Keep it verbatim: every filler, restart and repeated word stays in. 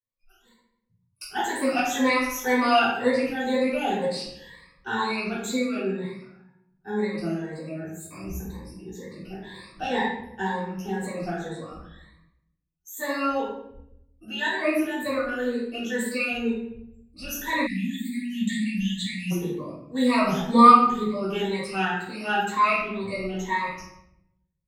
I took some extra masks from uh, urgent care the other day, which I went to, and I wouldn't even tell you urgent care. It's only sometimes you use urgent care. But yeah, um, hand sanitizer as well. So the other incidents that are really interesting, just kind of using people. We have mob people getting attacked. We have Thai people getting attacked.